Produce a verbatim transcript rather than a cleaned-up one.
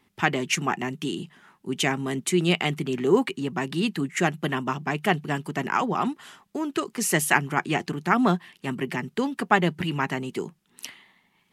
pada Jumaat nanti. Ujar Mentunya Anthony Luke, ia bagi tujuan penambahbaikan pengangkutan awam untuk kesesaan rakyat terutama yang bergantung kepada perkhidmatan itu.